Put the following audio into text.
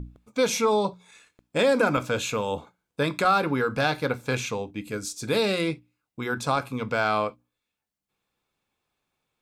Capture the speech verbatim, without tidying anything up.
official and unofficial. Thank God we are back at official, because today we are talking about